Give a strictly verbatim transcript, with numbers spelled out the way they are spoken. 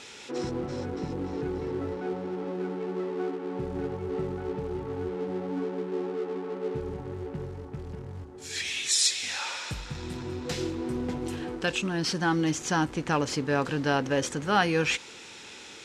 Tačno je sedamnaest sati, talasi Beograda dvesta dva, još